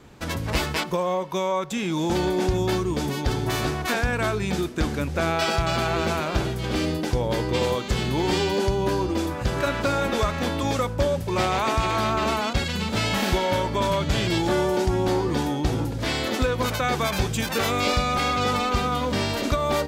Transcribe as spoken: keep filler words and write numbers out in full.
Gogó de ouro, era lindo teu cantar. Gogó de ouro, cantando a cultura popular. Gogó de ouro, levantava a multidão.